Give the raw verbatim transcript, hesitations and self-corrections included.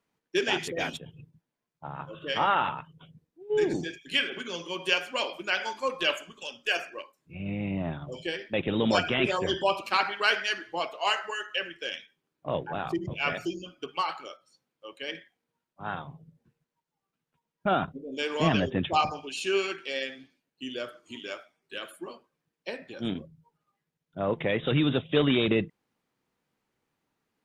Then they gotcha, gotcha. Ah, okay. Ah. They said, forget it. We're gonna go death row. We're not gonna go death row. We're going death row. Yeah. Okay. Make it a little more gangster. They bought the copyright and everything, bought the artwork, everything. Oh wow. I've seen, okay. I've seen the, the mock-ups. Okay. Wow. Huh. And then later on, there was a problem with Suge, and he left. He left death row and death mm. row. Okay, so he was affiliated